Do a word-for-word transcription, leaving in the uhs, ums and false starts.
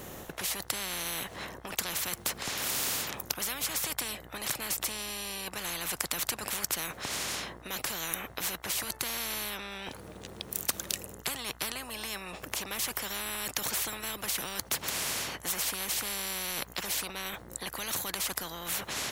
ופשוט אה, מוטרפת. וזה מה שעשיתי, ונכנסתי בלילה וכתבתי בקבוצה מה קרה, ופשוט אה, אין לי, אין לי מילים, כי מה שקרה תוך עשרים וארבע שעות זה שיש אה, רשימה לכל החודש הקרוב